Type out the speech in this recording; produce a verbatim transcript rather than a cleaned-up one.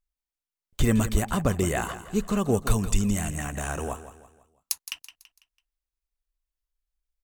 Kĩrĩma kĩa Aberdare gĩkoragwo kaunti-inĩ ya Nyandarua.